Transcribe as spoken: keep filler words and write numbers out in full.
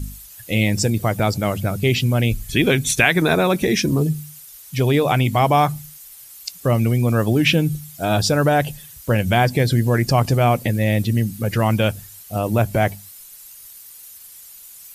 and seventy-five thousand dollars in allocation money. See, they're stacking that allocation money. Jalil Anibaba from New England Revolution, uh, center back. Brandon Vasquez, who we've already talked about. And then Jimmy Madronda, uh, left back.